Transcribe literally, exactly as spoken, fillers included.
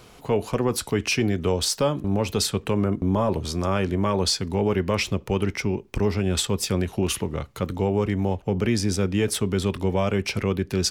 koja u Hrvatskoj čini dosta. Možda se o tome malo zna ili malo se govori baš na području pružanja socijalnih usluga. Kad govorimo o brizi za djecu bez odgovarajuće roditeljske